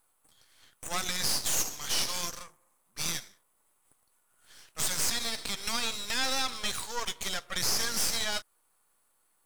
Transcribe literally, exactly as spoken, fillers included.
¿Cuál es su mayor bien? Nos enseña que no hay nada mejor que la presencia